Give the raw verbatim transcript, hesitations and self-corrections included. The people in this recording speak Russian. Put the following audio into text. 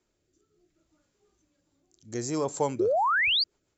gazilla фонда